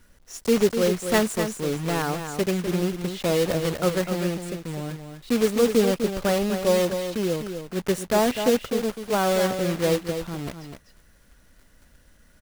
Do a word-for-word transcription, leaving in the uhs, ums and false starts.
Stupidly, senselessly, now, sitting beneath the shade of an overhanging sycamore, she was looking at the plain gold shield with the star-shaped little flower engraved upon it.